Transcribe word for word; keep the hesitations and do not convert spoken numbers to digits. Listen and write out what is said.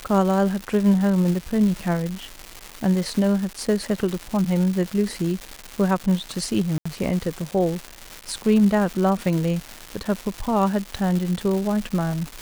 Carlyle had driven home in the pony carriage, and the snow had so settled upon him that Lucy, who happened to see him as he entered the hall, screamed out laughingly that her papa had turned into a white man.